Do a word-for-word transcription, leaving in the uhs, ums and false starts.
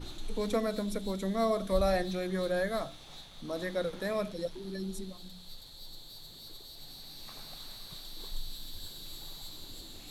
पूछो, मैं तुमसे पूछूंगा और थोड़ा एंजॉय भी हो जाएगा। मजे करते हैं और तैयारी हो जाएगी इसी बहाने।